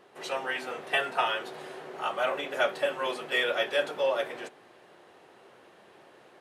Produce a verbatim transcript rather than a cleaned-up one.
for some reason ten times. Um, I don't need to have ten rows of data identical. I can just